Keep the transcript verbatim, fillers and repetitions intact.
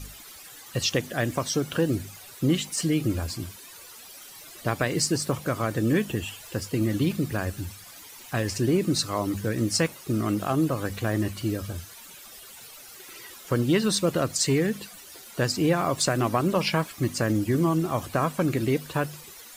Es steckt einfach so drin, nichts liegen lassen. Dabei ist es doch gerade nötig, dass Dinge liegen bleiben, als Lebensraum für Insekten und andere kleine Tiere. Von Jesus wird erzählt, dass er auf seiner Wanderschaft mit seinen Jüngern auch davon gelebt hat,